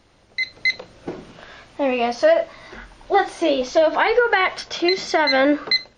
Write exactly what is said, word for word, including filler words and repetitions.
There we go. So let's see. So if I go back to two seven.